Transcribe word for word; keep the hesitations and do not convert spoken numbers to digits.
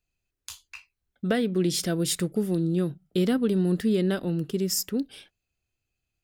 Bayibuli kitabo kitukuvu nnyo era buli muntu yenna omukirisitu